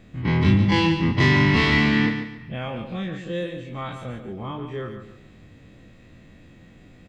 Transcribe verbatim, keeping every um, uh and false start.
Now, in cleaner settings, you might think, well, why would you ever